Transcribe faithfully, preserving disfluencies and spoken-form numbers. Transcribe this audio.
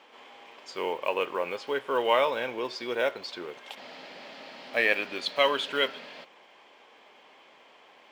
So I'll let it run this way for a while and we'll see what happens to it. I added this power strip